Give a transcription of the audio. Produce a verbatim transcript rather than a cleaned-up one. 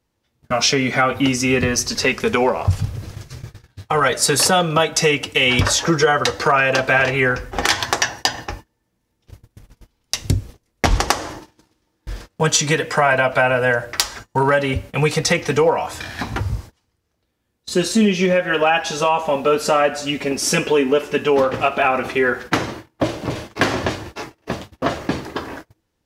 And I'll show you how easy it is to take the door off. All right, so some might take a screwdriver to pry it up out of here. Once you get it pried up out of there, we're ready and we can take the door off. So as soon as you have your latches off on both sides, you can simply lift the door up out of here.